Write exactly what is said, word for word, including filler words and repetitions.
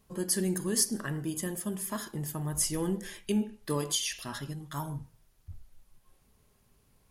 zu den größten Anbietern von Fachinformation im deutschsprachigen Raum.